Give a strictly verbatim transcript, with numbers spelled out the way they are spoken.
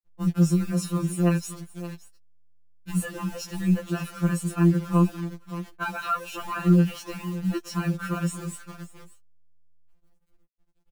Und besonders für uns selbst. Wir sind noch nicht in der Midlife Crisis angekommen, aber haben schon mal in der richtigen Midtime Crisis.